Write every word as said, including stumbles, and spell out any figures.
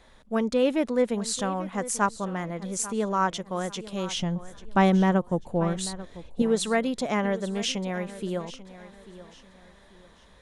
When David Livingstone had supplemented his theological education by a medical course, he was ready to enter the missionary field.